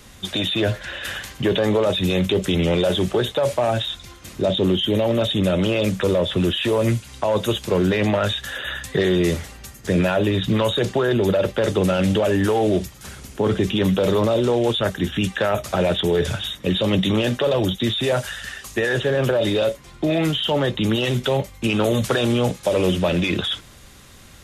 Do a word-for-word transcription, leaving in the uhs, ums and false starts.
Justicia, yo tengo la siguiente opinión. La supuesta paz, la solución a un hacinamiento, la solución a otros problemas eh, penales, no se puede lograr perdonando al lobo, porque quien perdona al lobo sacrifica a las ovejas. El sometimiento a la justicia debe ser en realidad un sometimiento y no un premio para los bandidos.